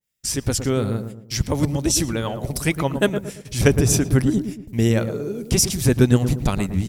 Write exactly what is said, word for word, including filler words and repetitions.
C'est parce que, euh, je ne vais pas vous demander si vous l'avez rencontré quand même, je vais être assez poli, mais euh, qu'est-ce qui vous a donné envie de parler de lui ?